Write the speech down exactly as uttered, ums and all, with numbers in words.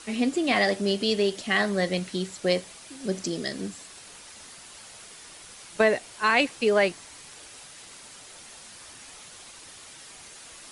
are hinting at it, like maybe they can live in peace with with demons. But I feel like